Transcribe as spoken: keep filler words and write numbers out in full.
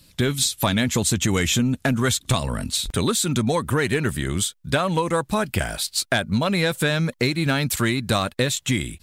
financial situation, and risk tolerance. To listen to more great interviews, download our podcasts at money f m eight nine three dot s g